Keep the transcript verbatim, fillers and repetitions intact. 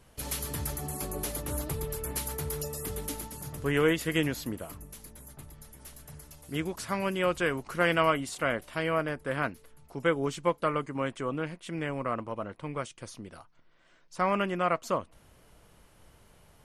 브이오에이 세계뉴스입니다. 미국 상원이 어제 우크라이나와 이스라엘, 타이완에 대한 구백오십억 달러 규모의 지원을 핵심 내용으로 하는 법안을 통과시켰습니다. 상원은 이날 앞서